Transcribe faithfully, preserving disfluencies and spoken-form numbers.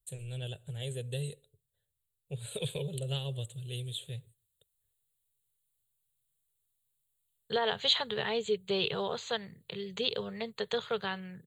ان انا لا انا عايز اتضايق. ولا ده عبط ولا ايه؟ مش فاهم. لا لا، مفيش حد بيبقى عايز يتضايق. هو اصلا الضيق وان انت تخرج عن